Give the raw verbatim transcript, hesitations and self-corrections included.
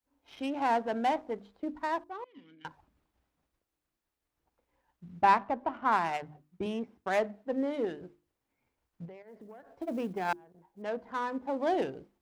she has a message to pass on. Back at the hive, bee spreads the news. There's work to be done, no time to lose.